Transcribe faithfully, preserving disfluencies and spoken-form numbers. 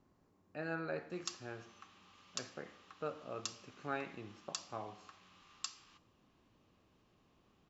analysts has expected a decline in stock piles